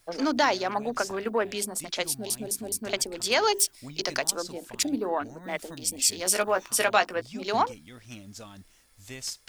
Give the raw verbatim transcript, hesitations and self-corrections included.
Ну да, я могу как бы любой бизнес начать с нуля, с нуля, с нуля, с нуля, начать его делать, и такая типа, блин, хочу миллион вот на этом бизнесе. Я заработ- зарабатываю этот миллион,